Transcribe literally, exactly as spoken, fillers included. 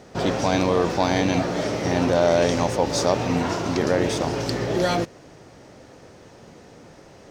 Keep playing the way we're playing and, and uh, you know, focus up and, and get ready. So.